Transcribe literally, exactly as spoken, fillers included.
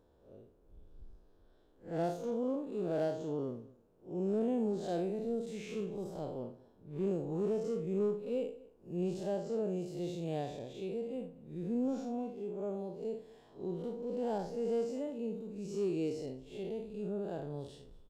রাষ্ট্রগুরু কিংবা রাজ্যগুরু উন্নয়নের মূল চাবিকাঠি হচ্ছে শিল্প স্থাপন, বহিরাজ্যের বিনিয়োগকে নিজ রাজ্যে বা নিজ দেশে নিয়ে আসা। সেক্ষেত্রে বিভিন্ন সময় ত্রিপুরার মধ্যে উদ্যোগপতিরা আসতে চাইছিলেন কিন্তু পিছিয়ে গিয়েছেন। সেটা কীভাবে কারণ হচ্ছে?